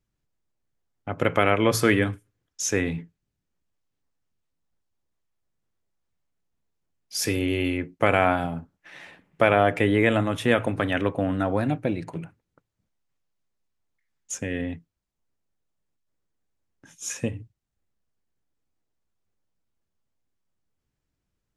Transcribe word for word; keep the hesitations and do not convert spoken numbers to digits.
A preparar lo suyo. Sí, sí, para, para que llegue la noche y acompañarlo con una buena película. Sí, sí.